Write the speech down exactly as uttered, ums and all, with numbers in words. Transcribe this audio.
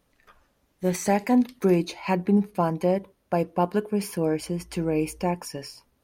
The second bridge had been funded by public resources to raise taxes.